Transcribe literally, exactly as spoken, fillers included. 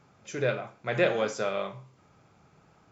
true that lah my dad was uh